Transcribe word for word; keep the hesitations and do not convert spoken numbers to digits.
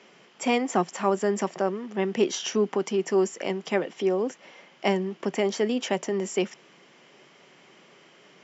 Tens of thousands of them rampage through potatoes and carrot fields and potentially threaten the safety